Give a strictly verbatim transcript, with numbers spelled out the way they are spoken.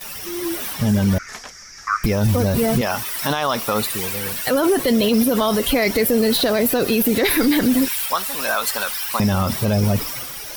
and then the yeah, that, yeah, yeah, and I like those two. They're... I love that the names of all the characters in this show are so easy to remember. One thing that I was going to point out that I like